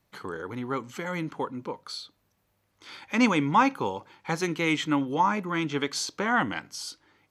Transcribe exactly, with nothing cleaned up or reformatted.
career when he wrote very important books. Anyway, Michael has engaged in a wide range of experiments